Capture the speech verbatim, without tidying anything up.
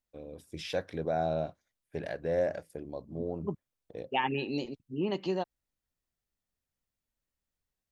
آه، في الشكل بقى، في الاداء، في المضمون. آه، يعني ن- خلينا كده